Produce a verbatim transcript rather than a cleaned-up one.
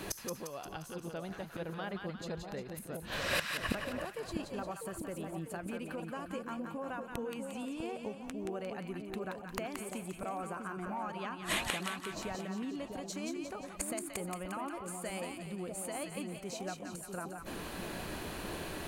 Posso assolutamente affermare con certezza. Raccontateci la vostra esperienza. Vi ricordate ancora poesie oppure addirittura testi di prosa a memoria? Chiamateci al milletrecento sette nove nove sei due sei e diteci la vostra.